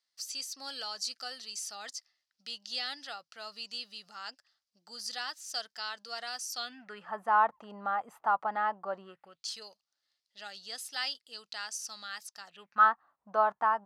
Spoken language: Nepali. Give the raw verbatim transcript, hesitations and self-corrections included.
सिस्मोलजिकल रिसर्च, विज्ञान र प्रविधि विभाग, गुजरात सरकारद्वारा सन् दुई हजार तिनमा स्थापना गरिएको थियो र यसलाई एउटा समाजका रूपमा दर्ता